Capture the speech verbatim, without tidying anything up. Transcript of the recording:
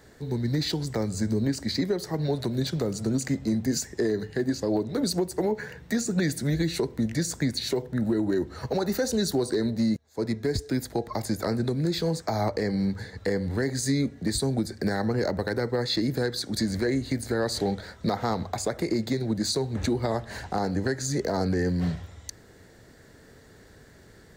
nominations than Zelensky. She even had more nominations than Zelensky in this um, Headies Award. No, it's what um, this list really shocked me. This list shocked me well, well. Um, the first list was um, the for the best street pop artist, and the nominations are um um Rexy, the song with Naramari Abakadabra, Sheyi Vibes with his very hit viral song Naham, Asake again with the song Joha, and Rexy and um